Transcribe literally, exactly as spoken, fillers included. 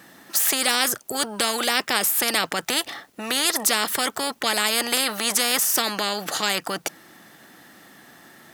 सिराज-उद-दौला का सेनापति मीर जाफरको पलायनले विजय सम्भव भएको थियो।